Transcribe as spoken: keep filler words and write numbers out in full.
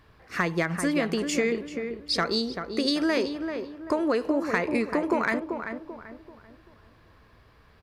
海洋资源地区小一第一类，供维护海域公共安全。